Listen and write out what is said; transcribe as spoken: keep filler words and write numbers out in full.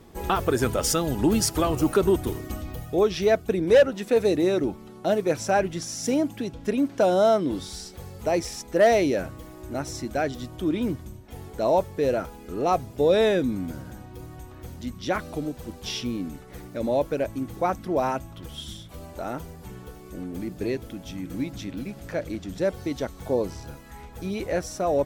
Apresentação Luiz Cláudio Canuto. Hoje é primeiro de fevereiro, aniversário de cento e trinta anos da estreia na cidade de Turim da ópera La Bohème, de Giacomo Puccini. É uma ópera em quatro atos, tá? Um libreto de Luigi Licca e Giuseppe Giacosa. E essa ópera